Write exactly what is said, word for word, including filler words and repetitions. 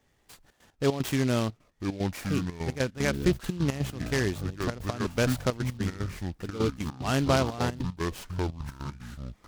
They want you to know. They want you hey, to know. They got, they got yeah. fifteen national carriers, and they, they try to find the best coverage for you. They go with you line by line. Best coverage for you.